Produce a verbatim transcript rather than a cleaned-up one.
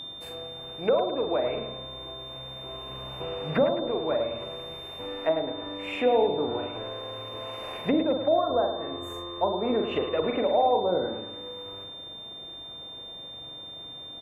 know the way, go the way, and show the way. These are four lessons on leadership that we can all learn.